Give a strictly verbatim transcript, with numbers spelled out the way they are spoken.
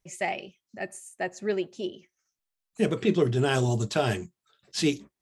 say. That's, that's really key. Yeah, but people are in denial all the time. See,